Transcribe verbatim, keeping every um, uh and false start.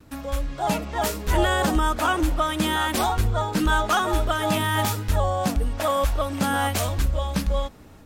Enar me acompañan, me acompañan.